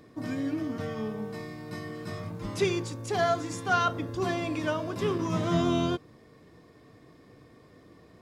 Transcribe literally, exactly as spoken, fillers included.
Teacher tells you stop, you playing, get on with your work.